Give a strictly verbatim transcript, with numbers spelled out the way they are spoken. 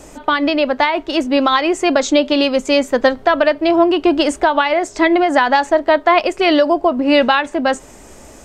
पांडे ने बताया कि इस बीमारी से बचने के लिए विशेष सतर्कता बरतनी होगी, क्योंकि इसका वायरस ठंड में ज्यादा असर करता है, इसलिए लोगों को भीड़ भाड़ से बच